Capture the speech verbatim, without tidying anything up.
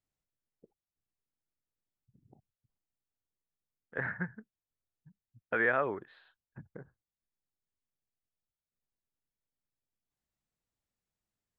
ما بيهوش.